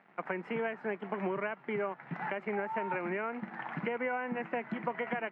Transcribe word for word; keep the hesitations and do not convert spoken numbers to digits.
La ofensiva es un equipo muy rápido, casi no está en reunión. ¿Qué vio en este equipo? ¿Qué características